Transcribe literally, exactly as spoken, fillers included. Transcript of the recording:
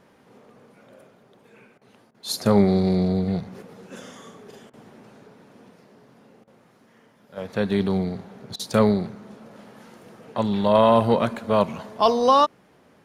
استووا اعتدلوا استووا الله أكبر الله